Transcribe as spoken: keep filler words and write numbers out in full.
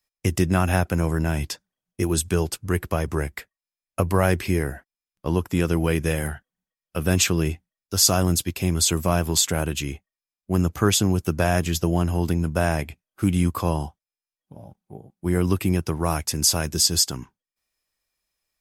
It did not happen overnight. It was built brick by brick. A bribe here, a look the other way there. Eventually, the silence became a survival strategy. When the person with the badge is the one holding the bag, who do you call? We are looking at the rot inside the system.